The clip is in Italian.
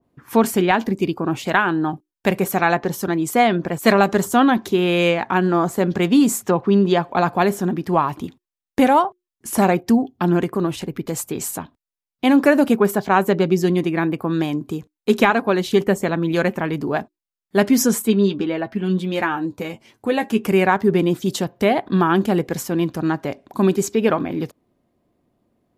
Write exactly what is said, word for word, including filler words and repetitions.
forse gli altri ti riconosceranno, perché sarà la persona di sempre, sarà la persona che hanno sempre visto, quindi alla quale sono abituati. Però sarai tu a non riconoscere più te stessa. E non credo che questa frase abbia bisogno di grandi commenti. È chiaro quale scelta sia la migliore tra le due. La più sostenibile, la più lungimirante, quella che creerà più beneficio a te, ma anche alle persone intorno a te, come ti spiegherò meglio.